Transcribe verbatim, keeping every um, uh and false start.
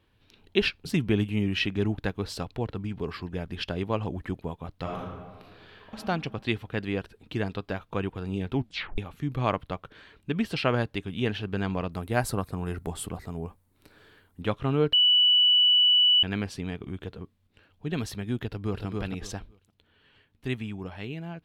És szívbéli gyönyörűséggel rúgták össze a port a bíboros úr gárdistáival, ha útjukba akadtak. Aztán csak a tréfa kedvéért kirántották a karjukat a nyílt út, néha fűbe haraptak, de biztosan vehették, hogy ilyen esetben nem maradnak gyászolatlanul és bosszulatlanul. Gyakran ölt, nem eszi meg őket a, hogy nem eszi meg őket a börtönpenésze. Trevi úr a helyén állt,